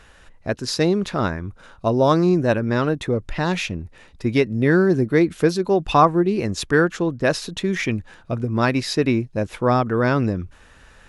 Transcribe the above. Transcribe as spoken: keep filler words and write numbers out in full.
At the same time, a longing that amounted to a passion to get nearer the great physical poverty and spiritual destitution of the mighty city that throbbed around them.